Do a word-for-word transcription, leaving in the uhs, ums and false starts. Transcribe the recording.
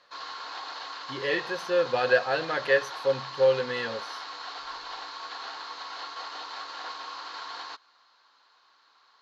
Die älteste war der Almagest von Ptolemäus.